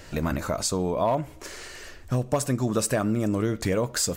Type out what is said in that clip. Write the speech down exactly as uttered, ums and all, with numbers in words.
människa. Så ja, jag hoppas den goda stämningen når ut till er också.